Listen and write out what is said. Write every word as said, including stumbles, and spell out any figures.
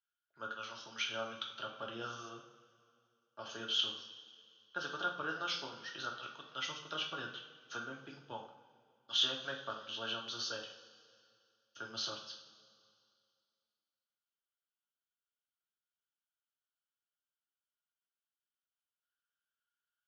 Como é que nós não fomos realmente contra a parede? Pá, foi absurdo. Quer dizer, contra a parede nós fomos. Exato, nós, nós fomos contra as paredes. Foi mesmo ping-pong. Não sei é como é que pá, nos aleijamos a sério. Foi uma sorte.